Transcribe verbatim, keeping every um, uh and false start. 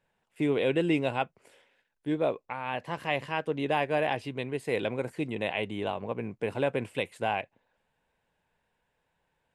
ฟีลเอลเดนริงอะครับฟีลแบบอ่าถ้าใครฆ่าตัวนี้ได้ก็ได้ achievement พิเศษแล้วมันก็จะขึ้นอยู่ใน ไอ ดี เรามันก็เป็นเป็นเขาเรียกว่าเป็น flex ได้